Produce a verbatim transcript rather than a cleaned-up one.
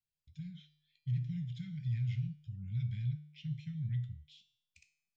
Il est producteur et agent pour le label Champion Records.